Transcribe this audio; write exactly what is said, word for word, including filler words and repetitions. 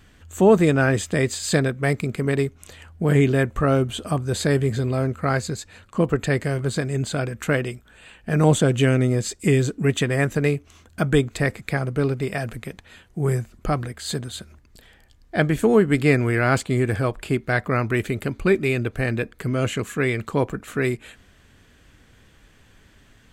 for the United States Senate Banking Committee, where he led probes of the savings and loan crisis, corporate takeovers, and insider trading. And also joining us is Richard Anthony, a big tech accountability advocate with Public Citizen. And before we begin, we are asking you to help keep Background Briefing completely independent, commercial-free, and corporate-free